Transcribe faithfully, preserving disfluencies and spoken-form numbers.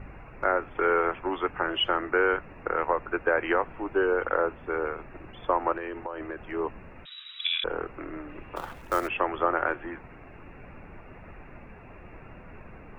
از روز پنجشنبه قابل دریافت بوده از سامانه مای مدیو. دانش آموزان عزیز